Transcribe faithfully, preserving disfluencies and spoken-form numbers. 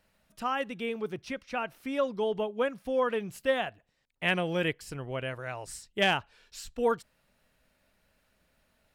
tied the game with a chip shot field goal, but went for it instead. Analytics and whatever else. Yeah, sports.